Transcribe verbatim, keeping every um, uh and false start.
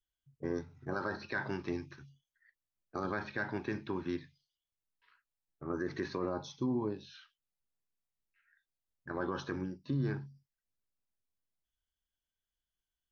É, ela vai ficar contente. Ela vai ficar contente de te ouvir. Ela deve ter saudades tuas. Ela gosta muito de ti.